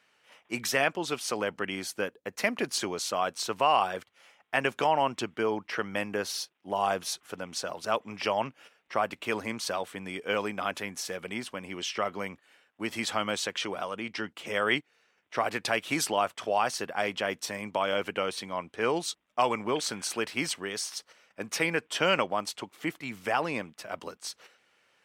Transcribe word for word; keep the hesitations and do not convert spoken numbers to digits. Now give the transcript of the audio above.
Examples of celebrities that attempted suicide survived and have gone on to build tremendous lives for themselves. Elton John tried to kill himself in the early nineteen seventies when he was struggling with his homosexuality. Drew Carey tried to take his life twice at age eighteen by overdosing on pills. Owen Wilson slit his wrists, and Tina Turner once took fifty Valium tablets.